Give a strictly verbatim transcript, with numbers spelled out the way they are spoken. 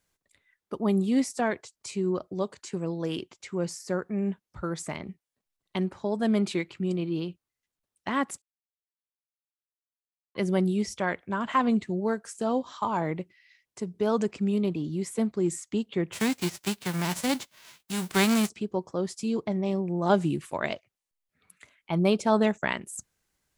But when you start to look to relate to a certain person and pull them into your community, that's is when you start not having to work so hard to build a community. You simply speak your truth, you speak your message, you bring these people close to you, and they love you for it. And they tell their friends.